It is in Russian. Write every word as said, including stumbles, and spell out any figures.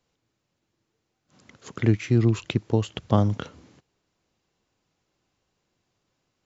включи русский пост панк